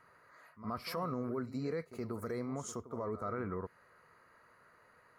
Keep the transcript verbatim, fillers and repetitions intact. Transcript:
ma ciò non vuol dire che dovremmo sottovalutare le loro